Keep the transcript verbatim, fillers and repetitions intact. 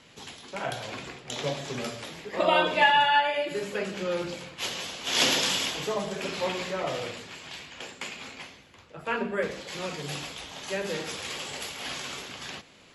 I've got some. Come oh, on, guys! This ain't good. I've got to pick up one go. I found a brick. No, I didn't. Get it.